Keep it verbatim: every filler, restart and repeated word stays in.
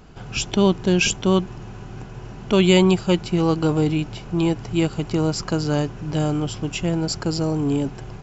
что ты что то я не хотела говорить нет я хотела сказать да но случайно сказал нет